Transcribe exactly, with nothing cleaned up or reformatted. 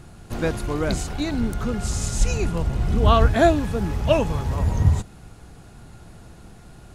Bets for rest. It's inconceivable to our elven overlords.